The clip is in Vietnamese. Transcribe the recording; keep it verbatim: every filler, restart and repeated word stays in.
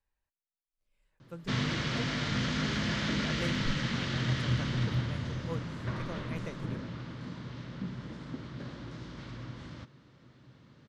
Vâng, thưa quý vị, đã lên trong tập của hôm nay thôi. Thế còn ngay tại thời điểm